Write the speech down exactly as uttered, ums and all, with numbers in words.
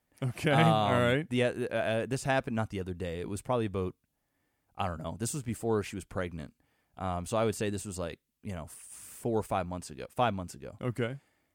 Okay, um, all right. The uh, this happened not the other day. It was probably about, I don't know. This was before she was pregnant. Um, so I would say this was like, you know, four or five months ago. Five months ago. Okay.